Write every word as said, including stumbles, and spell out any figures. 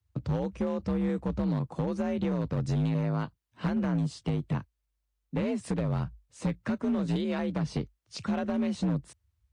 東京ということも好材料と陣営は判断していた。レースではせっかくの ジーアイ だし、力試しのつ